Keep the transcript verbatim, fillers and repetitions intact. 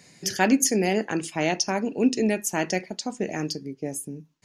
Traditionell an Feiertagen und in der Zeit der Kartoffelernte gegessen.